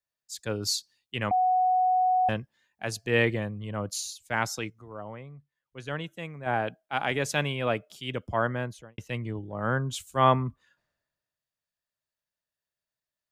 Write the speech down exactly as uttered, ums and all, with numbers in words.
It's because, you know, and as big and, you know, it's fastly growing. Was there anything that, I I guess, any like key departments or anything you learned from